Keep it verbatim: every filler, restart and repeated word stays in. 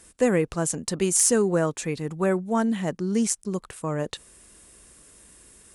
very pleasant to be so well treated where one had least looked for it.